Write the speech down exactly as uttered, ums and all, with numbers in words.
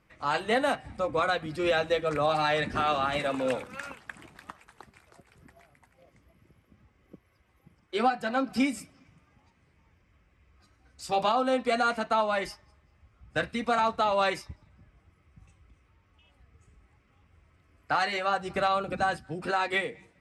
હાલ દે ને તો ઘોડા બીજું યાદ દે કે લો હાયર ખાવ હાય રમો. એવા જન્મથી જ સ્વભાવ લઈને પેદા થતા હોય, ધરતી પર આવતા હોય. તારે એવા દીકરાઓને કદાચ ભૂખ લાગે